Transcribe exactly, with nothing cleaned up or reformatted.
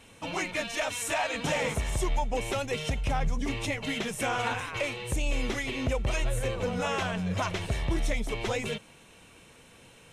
Week of Jeff Saturdays, Super Bowl Sunday, Chicago, you can't redesign. eighteen reading your blitz at the line. Ha, we changed the plays and